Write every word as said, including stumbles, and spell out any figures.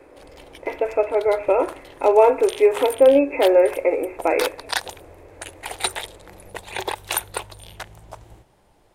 As a photographer, I want to feel constantly challenged and inspired.